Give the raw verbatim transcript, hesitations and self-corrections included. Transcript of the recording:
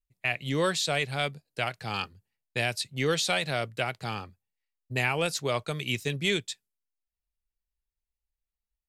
at your site hub dot com. That's your site hub dot com. Now let's welcome Ethan Butte.